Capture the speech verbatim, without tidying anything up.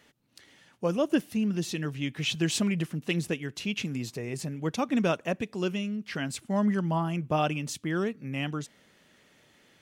Well, I love the theme of this interview because there's so many different things that you're teaching these days. And we're talking about epic living, transform your mind, body, and spirit. And Amber's